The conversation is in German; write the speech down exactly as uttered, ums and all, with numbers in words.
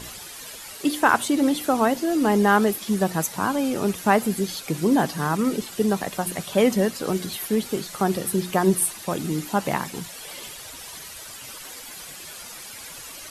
Ich verabschiede mich für heute. Mein Name ist Lisa Kaspari und falls Sie sich gewundert haben, ich bin noch etwas erkältet und ich fürchte, ich konnte es nicht ganz vor Ihnen verbergen.